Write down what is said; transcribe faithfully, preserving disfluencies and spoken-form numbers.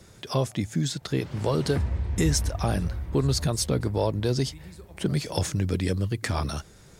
auf die Füße treten wollte, ist ein Bundeskanzler geworden, der sich ziemlich offen über die Amerikaner